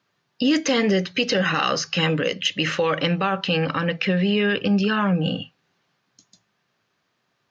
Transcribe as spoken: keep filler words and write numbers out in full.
He attended Peterhouse, Cambridge before embarking on a career in the army.